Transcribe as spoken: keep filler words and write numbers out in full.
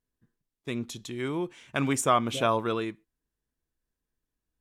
thing to do. And we saw Michelle yeah. really